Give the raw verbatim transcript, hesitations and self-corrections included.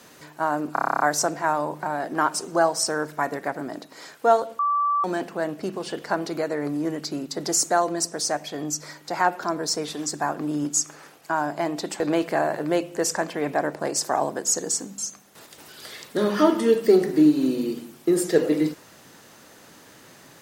um, are somehow uh, not well served by their government. Well, moment when people should come together in unity to dispel misperceptions, to have conversations about needs, uh, and to try to make a, make this country a better place for all of its citizens. Now, how do you think the instability